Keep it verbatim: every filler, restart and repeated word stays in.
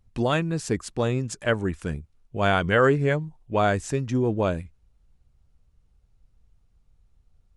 Blindness explains everything. Why I marry him, why I send you away.